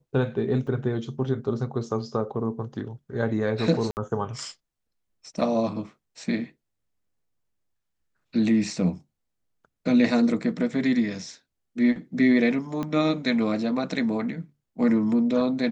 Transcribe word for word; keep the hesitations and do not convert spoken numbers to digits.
treinta el treinta y ocho por ciento de los encuestados está de acuerdo contigo. Y haría eso por una semana. Está abajo, sí. Listo. Alejandro, ¿qué preferirías? Vi- ¿Vivir en un mundo donde no haya matrimonio o en un mundo donde